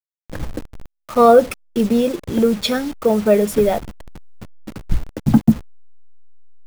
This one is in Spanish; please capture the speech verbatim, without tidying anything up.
Hulk y Bill luchan con ferocidad.